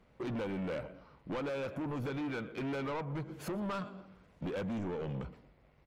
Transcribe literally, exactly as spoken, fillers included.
إلا لله، ولا يكون ذليلا إلا لربه ثم لأبيه وأمه.